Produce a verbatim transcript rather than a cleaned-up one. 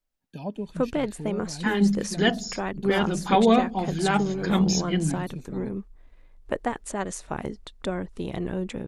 For beds, they must use the sweet dried grass which Jack had strewn along one side of the room. But that satisfied Dorothy and Ojo